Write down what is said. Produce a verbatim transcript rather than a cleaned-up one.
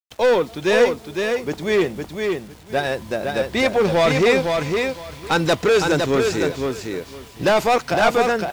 all today, all today between between the, the, the, the people who are here, who are here and the president, and the president was here. was here. لا فرق أبدا.